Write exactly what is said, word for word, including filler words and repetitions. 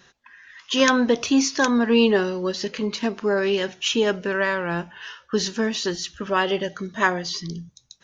Giambattista Marino was a contemporary of Chiabrera, whose verses provided a comparison.